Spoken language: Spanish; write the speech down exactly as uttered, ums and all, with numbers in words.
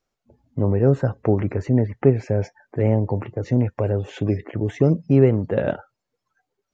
Numerosas publicaciones dispersas traían complicaciones para su distribución y venta.